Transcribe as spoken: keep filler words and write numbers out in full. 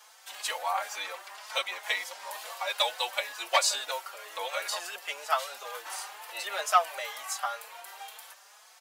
酒啊，还是有特别配什么东西，还是都都可以是万吃都可以，都可以。其实平常日都会吃，嗯、基本上每一餐